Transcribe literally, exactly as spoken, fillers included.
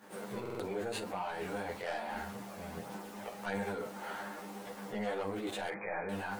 ถึงไม่ค่อยสบายด้วยแกไปเถอะยังไงเราก็ดีใจแกด้วยนะ